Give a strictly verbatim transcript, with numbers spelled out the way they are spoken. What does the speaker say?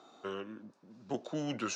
Euh, beaucoup de